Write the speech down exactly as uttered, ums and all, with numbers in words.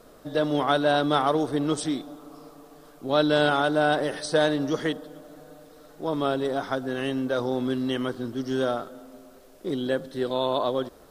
يندم على معروف نسي ولا على إحسان جحد، وما لأحد عنده من نعمة تجزى إلا ابتغاء وجه